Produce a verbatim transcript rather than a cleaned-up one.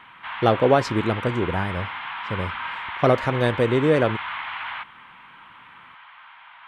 เราก็ว่าชีวิตเราก็อยู่ได้เนาะใช่ไหมพอเราทำงานไปเรื่อยๆเรา